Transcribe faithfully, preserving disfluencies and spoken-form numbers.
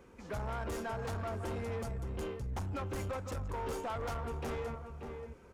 Gone in a limousine. No figure check out a ranking.